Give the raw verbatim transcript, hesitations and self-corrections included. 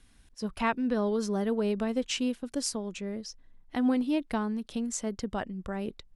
So Cap'n Bill was led away by the chief of the soldiers, and when he had gone the king said to Button-Bright,